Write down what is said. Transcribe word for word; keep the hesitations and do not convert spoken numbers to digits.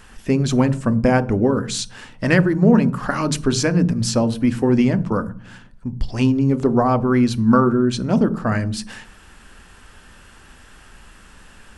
Things went from bad to worse, and every morning crowds presented themselves before the emperor, complaining of the robberies, murders, and other crimes